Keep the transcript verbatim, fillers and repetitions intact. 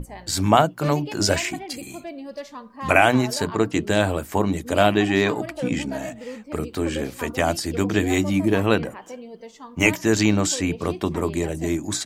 zmáknout zašití. Bránit se proti téhle formě krádeže je obtížné, protože feťáci dobře vědí, kde hledat. Někteří nosí proto drogy raději u